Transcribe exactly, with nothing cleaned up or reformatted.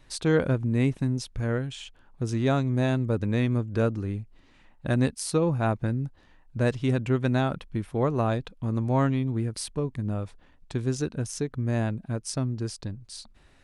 Pastor of Nathan's parish was a young man by the name of Dudley, and it so happened that he had driven out before light on the morning we have spoken of to visit a sick man at some distance.